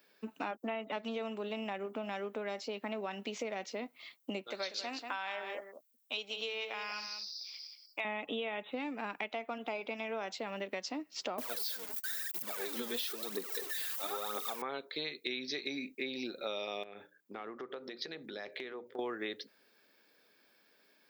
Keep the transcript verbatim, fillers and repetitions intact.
আপনার আপনি যেমন বললেন নারুটো নারুটোর আছে, এখানে ওয়ান পিসের আছে দেখতে পাচ্ছেন। আর এইদিকে ইয়ে আছে অ্যাটাক অন টাইটানেরও আছে আমাদের কাছে স্টক। এগুলো বেশ সুন্দর দেখতে। আমাকে এই যে এই এই নারুটোটা দেখছেন এই ব্ল্যাক এর ওপর রেড